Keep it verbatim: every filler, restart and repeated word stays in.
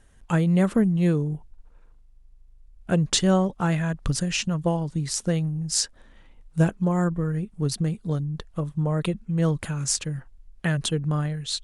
I never knew until I had possession of all these things that Marbury was Maitland of Margate Milcaster, answered Myers.